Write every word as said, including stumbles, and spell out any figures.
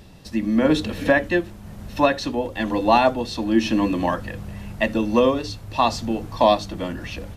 It's the most effective, flexible, and reliable solution on the market at the lowest possible cost of ownership.